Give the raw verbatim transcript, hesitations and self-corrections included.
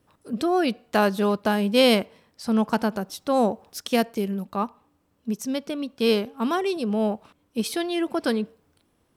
どういった状態でその方たちと付き合っているのか見つめてみて、あまりにも一緒にいることに